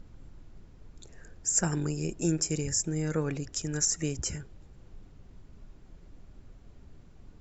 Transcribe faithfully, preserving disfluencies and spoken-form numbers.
самые интересные ролики на свете